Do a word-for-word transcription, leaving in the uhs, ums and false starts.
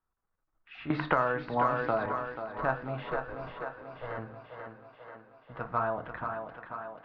She stars alongside Stephanie Shepard in The Violent Kind.